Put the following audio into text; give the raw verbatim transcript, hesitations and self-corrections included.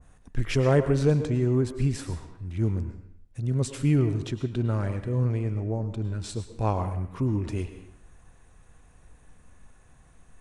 The picture I present to you is peaceful and human, and you must feel that you could deny it only in the wantonness of power and cruelty.